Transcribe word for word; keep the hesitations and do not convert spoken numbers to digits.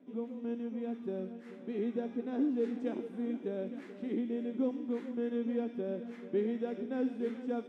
من بيته بإيدك نزل جفيته، شيل القمقم من بيته بإيدك نزل جفيته.